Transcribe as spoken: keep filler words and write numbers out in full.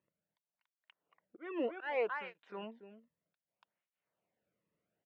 Rimu ayɛ tuntum.